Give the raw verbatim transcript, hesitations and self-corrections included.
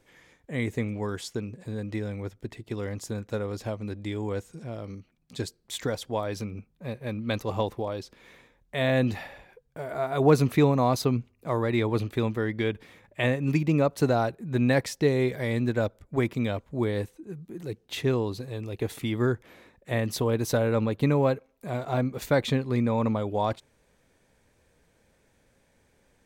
anything worse than than dealing with a particular incident that I was having to deal with, um, just stress wise and and mental health wise, and I wasn't feeling awesome already. I wasn't feeling very good. And leading up to that, the next day I ended up waking up with like chills and like a fever. And so I decided, I'm like, you know what? Uh, I'm affectionately known on my watch